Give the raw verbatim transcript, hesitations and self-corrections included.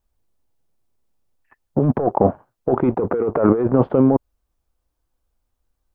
Un poco, poquito, pero tal vez no estoy muy